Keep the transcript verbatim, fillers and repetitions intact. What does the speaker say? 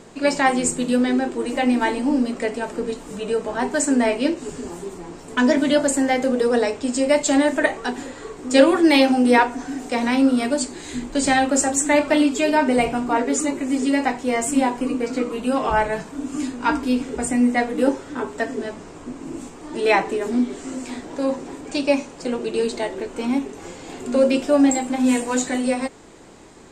Request आज इस video में मैं पूरी करने वाली हूँ। उम्मीद करती हूँ आपको वीडियो बहुत पसंद आएगी। अगर वीडियो पसंद आए तो वीडियो को लाइक कीजिएगा। चैनल पर जरूर नए होंगे आप, कहना ही नहीं है कुछ, तो चैनल को सब्सक्राइब कर लीजिएगा। बेल आइकन कॉल पे सिलेक्ट कर दीजिएगा ताकि ऐसी आपकी रिक्वेस्टेड वीडियो और आपकी पसंदीदा वीडियो आप तक मैं ले आती रहूं। तो ठीक है, चलो वीडियो स्टार्ट करते हैं। तो देखियो मैंने अपना हेयर वॉश कर लिया है।